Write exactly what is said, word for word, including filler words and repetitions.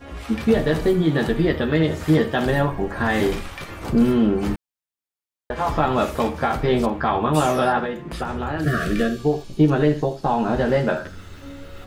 พี่อาจจะได้ยินแต่พี่อาจจะไม่พี่อาจจะจำไม่ได้ว่าของใครอืมถ้าฟังแบบเก่าๆเพลงเก่าๆมั้งเราเวลาไปตามร้านอาหารเดินพวกที่มาเล่นโฟกซองเขาจะเล่นแบบ